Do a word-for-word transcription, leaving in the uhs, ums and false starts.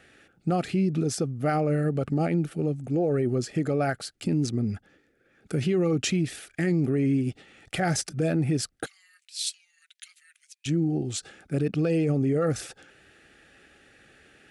Not heedless of valor, but mindful of glory, was Higelac's kinsman. The hero chief, angry, cast then his carved sword covered with jewels, that it lay on the earth.